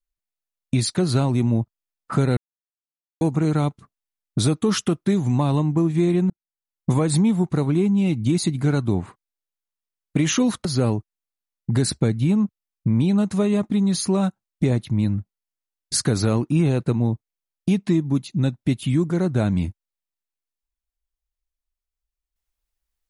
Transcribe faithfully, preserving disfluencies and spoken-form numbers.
И сказал ему: «Хорошо, добрый раб, за то, что ты в малом был верен, возьми в управление десять городов». Пришел и сказал: «Господин, мина твоя принесла пять мин». Сказал и этому: «И ты будь над пятью городами».